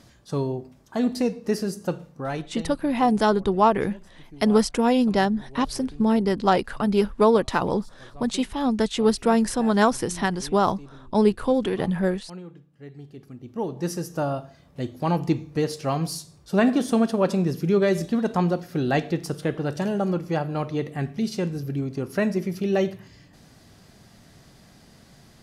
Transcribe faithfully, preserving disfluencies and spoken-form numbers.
So I would say this is the bright... She took her hands out of the water and was drying them absent-minded like on the roller towel when she found that she was drying someone else's hand as well, only colder than hers. Redmi K twenty Pro. This is the like one of the best ROMs. So thank you so much for watching this video, guys. Give it a thumbs up if you liked it, subscribe to the channel down there if you have not yet, and please share this video with your friends if you feel like.